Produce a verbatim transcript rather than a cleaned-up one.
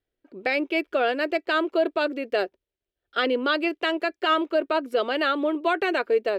बँकेंत कळना तें काम करपाक दितात, आनी मागीर तांकां काम करपाक जमना म्हूण बोटां दाखयतात.